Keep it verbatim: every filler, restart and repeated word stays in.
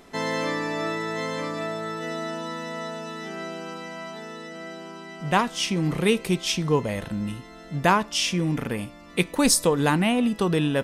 Dacci un re che ci governi, dacci un re. E questo l'anelito del